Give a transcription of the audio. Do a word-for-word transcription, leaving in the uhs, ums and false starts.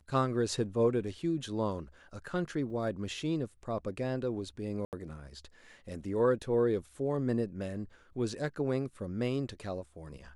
Congress had voted a huge loan, a countrywide machine of propaganda was being organized, and the oratory of four-minute men was echoing from Maine to California.